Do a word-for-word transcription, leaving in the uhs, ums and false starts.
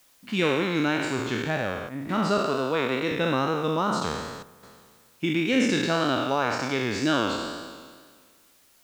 Kyo reunites with Geppetto and comes up with a way to get them out of the monster. He begins to tell enough lies to get his nose